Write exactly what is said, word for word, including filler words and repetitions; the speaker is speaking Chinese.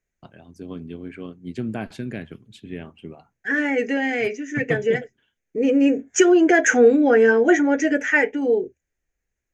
啊，然后最后你就会说你这么大声干什么？是这样是吧？哎，对，就是感觉你你就应该宠我呀，为什么这个态度